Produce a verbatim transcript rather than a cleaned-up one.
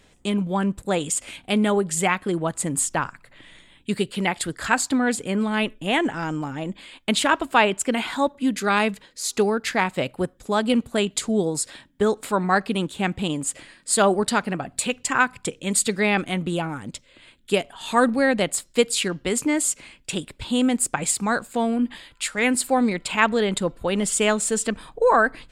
in one place and know exactly what's in stock. You could connect with customers inline and online. And Shopify, it's going to help you drive store traffic with plug-and-play tools built for marketing campaigns. So we're talking about TikTok to Instagram and beyond. Get hardware that fits your business, take payments by smartphone, transform your tablet into a point-of-sale system, or